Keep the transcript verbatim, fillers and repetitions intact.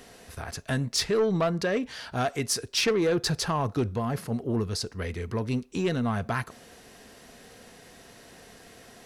That. Until Monday, uh, it's cheerio, ta-ta, goodbye from all of us at Radio Blogging. Ian and I are back